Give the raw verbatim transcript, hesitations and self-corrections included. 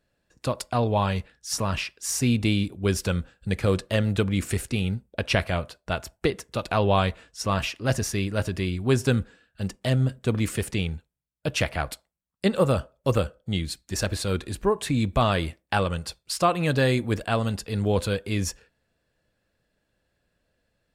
dot l y slash c d wisdom and the code M W fifteen at checkout. That's bit dot l y slash letter C, letter D, wisdom and M W fifteen at checkout. In other, other news, this episode is brought to you by Element. Starting your day with Element in water is